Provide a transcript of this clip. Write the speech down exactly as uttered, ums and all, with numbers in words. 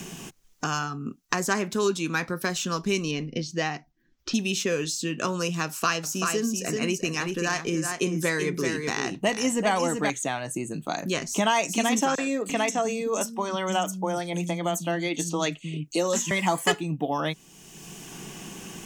Um, as I have told you, my professional opinion is that T V shows should only have five seasons, five seasons and anything and after anything that after is that invariably, invariably bad. That is about that where is it breaks about- down in season five. Yes. Can I can season I tell five. you can I tell you a spoiler without spoiling anything about Stargate, just to like illustrate how fucking boring